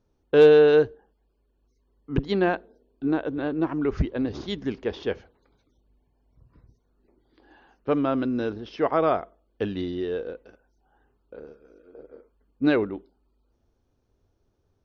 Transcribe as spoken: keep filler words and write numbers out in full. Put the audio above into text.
أه بدينا نعملوا في أناشيد للكشافة. فما من الشعراء اللي أه تناولوا